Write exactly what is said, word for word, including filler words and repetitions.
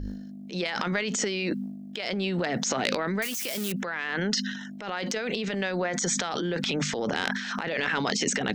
yeah, I'm ready to get a new website, or I'm ready to get a new brand, but I don't even know where to start looking for that. I don't know how much it's going to